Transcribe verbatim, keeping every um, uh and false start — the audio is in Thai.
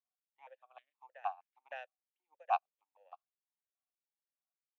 แกไปทำอะไรให้เขาด่าธรรมดาพี่เขาก็ด่าผมคนเดียว